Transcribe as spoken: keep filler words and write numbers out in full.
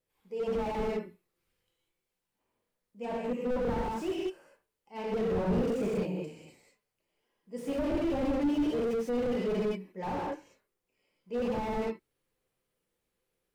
they have they are made from plastic and the body is segmented. The segmented body is filled with blood. They have